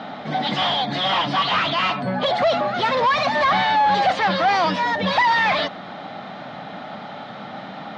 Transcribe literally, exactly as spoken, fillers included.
Yes, I got that. Hey, Tweet, do you have any more of this stuff? You just heard groans.